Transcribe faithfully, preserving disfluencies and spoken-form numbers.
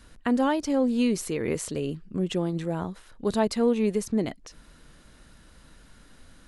"And I tell you seriously," rejoined Ralph, "what I told you this minute."